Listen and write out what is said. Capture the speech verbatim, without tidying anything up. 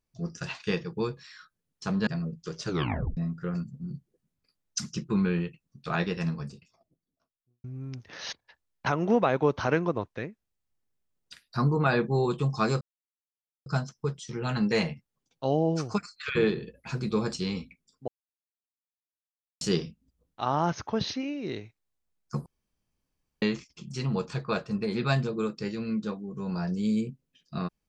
옷을 하게 되고 잠자장을 또 찾는 그런 기쁨을 또 알게 되는 거지. 음, 당구 말고 다른 건 어때? 당구 말고 좀 과격한 스포츠를 하는데 오, 스쿼시를 하기도 하지. 뭐, 그치? 아, 스쿼시. 알지는 못할 것 같은데 일반적으로 대중적으로 많이